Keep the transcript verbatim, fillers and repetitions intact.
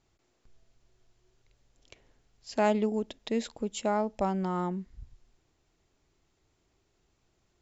салют ты скучал по нам